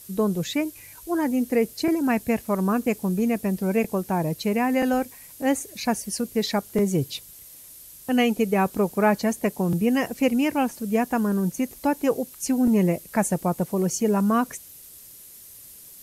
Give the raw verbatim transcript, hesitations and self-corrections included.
Dondușeni, una dintre cele mai performante combine pentru recoltarea cerealelor, S șase sute șaptezeci. Înainte de a procura această combină, fermierul a studiat amănunțit toate opțiunile ca să poată folosi la max